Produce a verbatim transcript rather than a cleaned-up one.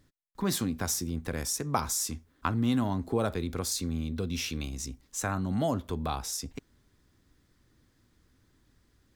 Come sono i tassi di interesse? Bassi, almeno ancora per i prossimi dodici mesi. Saranno molto bassi.